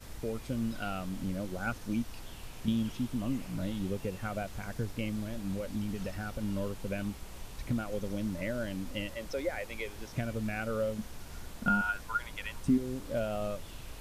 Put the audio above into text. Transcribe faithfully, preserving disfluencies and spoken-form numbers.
fortune, um, you know, last week being chief among them, right? You look at how that Packers game went and what needed to happen in order for them to come out with a win there. And, and, and so, yeah, I think it was just kind of a matter of, uh, as we're going to get into, uh,